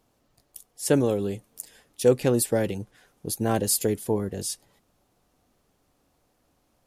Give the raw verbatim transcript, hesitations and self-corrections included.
Similarly, Joe Kelly's writing was not as straightforward as